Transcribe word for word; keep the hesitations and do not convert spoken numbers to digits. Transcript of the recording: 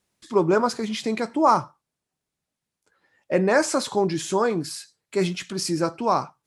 problemas que a gente tem que atuar. É nessas condições que a gente precisa atuar.